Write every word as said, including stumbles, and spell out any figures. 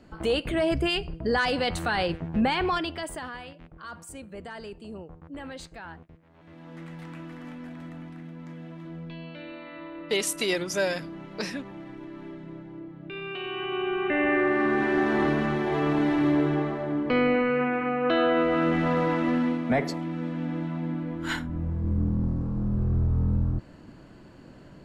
देख रहे थे लाइव एट फाइव। मैं मोनिका सहाय आपसे विदा लेती हूँ। नमस्कार। Besteiros, é. Next.